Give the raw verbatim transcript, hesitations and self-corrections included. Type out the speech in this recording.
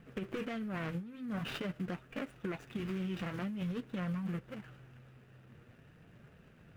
est également un éminent chef d'orchestre lorsqu'il dirige en Amérique et en Angleterre.